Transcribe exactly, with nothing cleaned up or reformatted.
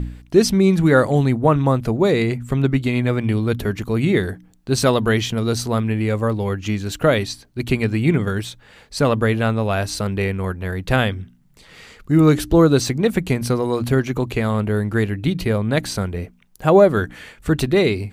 This means we are only one month away from the beginning of a new liturgical year, the celebration of the solemnity of our Lord Jesus Christ, the King of the universe, celebrated on the last Sunday in Ordinary Time. We will explore the significance of the liturgical calendar in greater detail next Sunday. However, for today,